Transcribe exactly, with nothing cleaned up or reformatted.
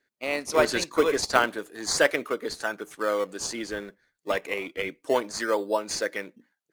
And so it was I think his quickest time to his second quickest time to throw of the season, like a a point zero one second